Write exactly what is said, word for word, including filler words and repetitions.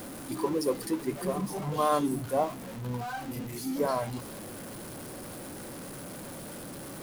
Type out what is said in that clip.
gikomeza gutegeka nk'umwami d mu mibiri yanyu